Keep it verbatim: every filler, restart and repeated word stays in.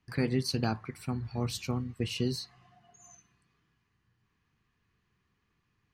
Credits adapted from Horse Drawn Wishes.